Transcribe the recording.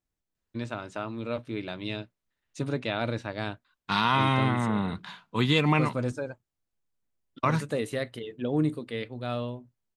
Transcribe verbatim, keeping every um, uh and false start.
Unas avanzaban muy rápido y la mía siempre quedaba rezagada. Entonces, Ah, oye, pues hermano, por eso era, por ahora, eso te decía que lo único que he jugado